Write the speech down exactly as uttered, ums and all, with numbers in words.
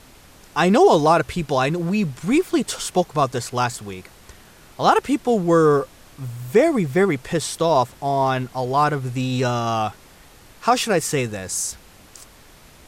I know a lot of people, I know we briefly t- spoke about this last week. A lot of people were very, very pissed off on a lot of the, uh, how should I say this?